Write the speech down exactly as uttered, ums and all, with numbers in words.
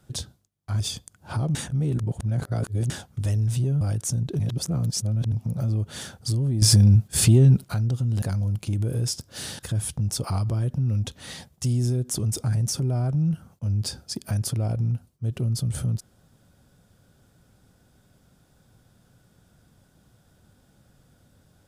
Arch haben wenn wir bereit sind, in denken. Also so wie es in vielen anderen gang und gäbe ist, Kräften zu arbeiten und diese zu uns einzuladen und sie einzuladen mit uns und für uns.